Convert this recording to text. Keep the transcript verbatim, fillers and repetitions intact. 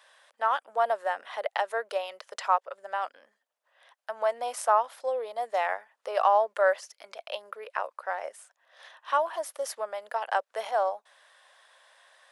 Not one of them had ever gained the top of the mountain, and when they saw Florina there, they all burst into angry outcries. "How has this woman got up the hill?"